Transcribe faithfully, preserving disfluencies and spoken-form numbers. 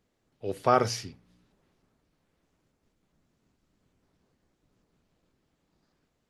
o farsi.